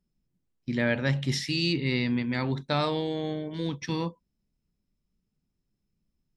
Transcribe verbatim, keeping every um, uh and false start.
Y la verdad es que sí, eh, me, me ha gustado mucho.